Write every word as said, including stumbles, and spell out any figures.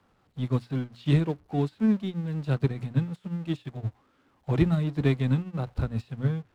이것을 지혜롭고 슬기 있는 자들에게는 숨기시고 어린아이들에게는 나타내심을